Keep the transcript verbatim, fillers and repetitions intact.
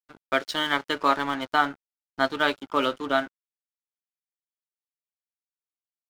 pertsonen arteko harremanetan, naturarekiko loturan,